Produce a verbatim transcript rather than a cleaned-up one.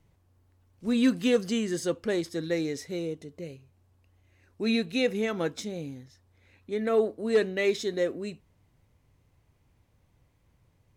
Will you give Jesus a place to lay his head today? Will you give him a chance? You know, we're a nation that we